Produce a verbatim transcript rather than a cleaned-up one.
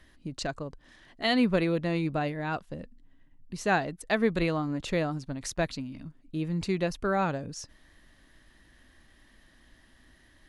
He chuckled. Anybody would know you by your outfit. Besides, everybody along the trail has been expecting you, even two desperados.